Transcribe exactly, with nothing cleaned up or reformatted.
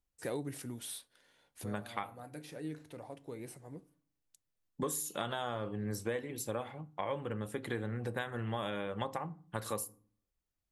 قوي بالفلوس. عندك فما حق. عندكش اي اقتراحات كويسه يا محمد؟ بص، انا بالنسبه لي بصراحه عمر ما فكره ان انت تعمل م- آه، مطعم هتخسر.